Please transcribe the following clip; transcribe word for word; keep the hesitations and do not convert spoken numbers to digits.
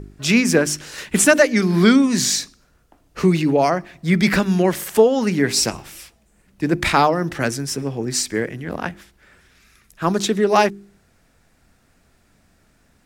Jesus, it's not that you lose who you are, you become more fully yourself through the power and presence of the Holy Spirit in your life. How much of your life